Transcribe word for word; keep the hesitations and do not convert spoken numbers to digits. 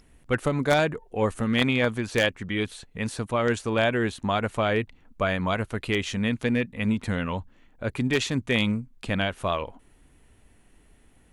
but from God or from any of his attributes, insofar as the latter is modified by a modification infinite and eternal, a conditioned thing cannot follow.